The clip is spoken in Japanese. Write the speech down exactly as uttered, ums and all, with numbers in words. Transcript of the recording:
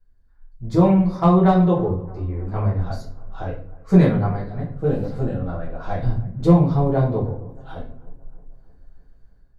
ジョン・ハウランド号っていう名前なんですよ。はい。船の名前がね。船の、船の名前が、はい。ジョン・ハウランド号。はい。